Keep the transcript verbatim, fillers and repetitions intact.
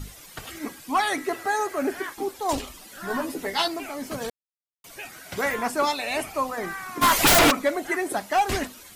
Güey, ¿qué pedo con este puto? No me estoy pegando, cabeza de... Güey, no se vale esto, güey. ¿Por qué me quieren sacar, güey?